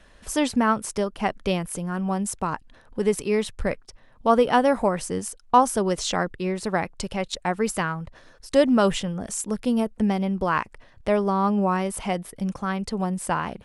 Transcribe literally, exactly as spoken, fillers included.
Officer's mount still kept dancing on one spot, with his ears pricked, while the other horses, also with sharp ears erect to catch every sound, stood motionless, looking at the men in black, their long, wise heads inclined to one side,